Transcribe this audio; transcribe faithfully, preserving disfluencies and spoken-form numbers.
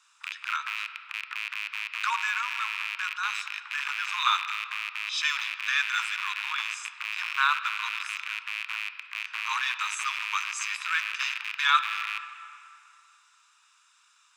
de cratos. O caldeirão é um pedaço de terra desolada, cheio de pedras e grotões que nada produzia. A orientação do Padre Cícero é que, Beato,